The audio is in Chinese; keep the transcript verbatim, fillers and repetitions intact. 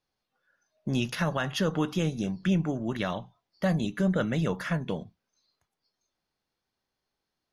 你看完这部电影并不无聊，但你根本没有看懂。